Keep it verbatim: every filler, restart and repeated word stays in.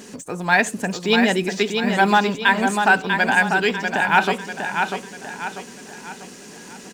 Also meistens entstehen also meistens ja die Geschichten, ja die wenn man Geschichten, Angst wenn man hat und wenn einem so richtig der Arsch auf der Arsch auf der Arsch auf